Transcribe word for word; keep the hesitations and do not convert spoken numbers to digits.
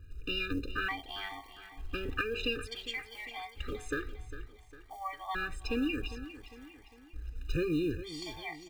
and I am an Irish dance teacher in Tulsa for the last ten years. Ten years?